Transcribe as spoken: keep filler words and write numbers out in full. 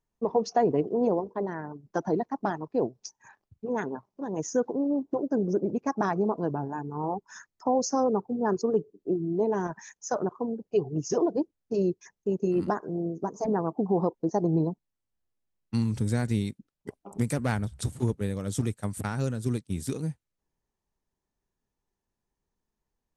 Mà homestay ở đấy cũng nhiều không? Hay là tớ thấy là Cát Bà nó kiểu như nào nhỉ? Tức là ngày xưa cũng cũng từng dự định đi Cát Bà nhưng mọi người bảo là nó thô sơ, nó không làm du lịch, ừ, nên là sợ nó không kiểu nghỉ dưỡng được ấy. Thì thì thì bạn bạn xem nào nó cùng phù hợp với gia đình mình không? Ừ, thực ra thì bên Cát Bà nó phù hợp để gọi là du lịch khám phá hơn là du lịch nghỉ dưỡng ấy.